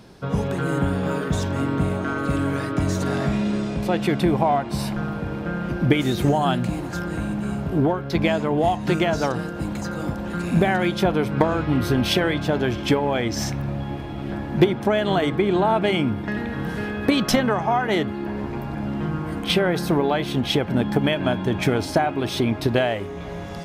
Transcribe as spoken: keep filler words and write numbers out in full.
Let your two hearts beat as one. Work together, walk together, bear each other's burdens and share each other's joys. Be friendly, be loving, be tender-hearted. Cherish the relationship and the commitment that you're establishing today.